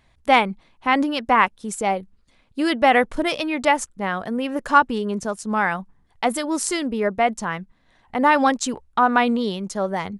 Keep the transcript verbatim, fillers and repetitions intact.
Then, handing it back, he said, "You had better put it in your desk now and leave the copying until tomorrow, as it will soon be your bedtime, and I want you on my knee until then."